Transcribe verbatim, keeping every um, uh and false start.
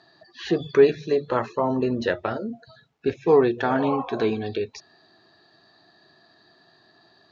She briefly performed in Japan before returning to the United States.